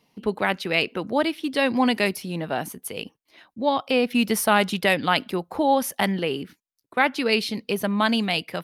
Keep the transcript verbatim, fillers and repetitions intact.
people graduate, but what if you don't want to go to university? What if you decide you don't like your course and leave? Graduation is a moneymaker